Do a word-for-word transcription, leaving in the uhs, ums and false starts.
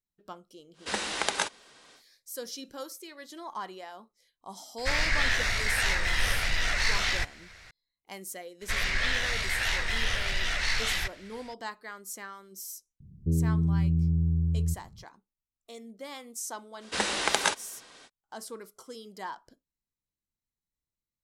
debunking here. So she posts the original audio, a whole bunch of listeners jump in and say, this is what we heard, this is what we heard, this is what normal background sounds sound like, et cetera. And then someone posts a sort of cleaned up